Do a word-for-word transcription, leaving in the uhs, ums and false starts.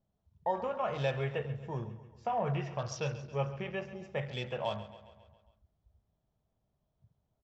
Although not elaborated in full, some of these concerns were previously speculated on.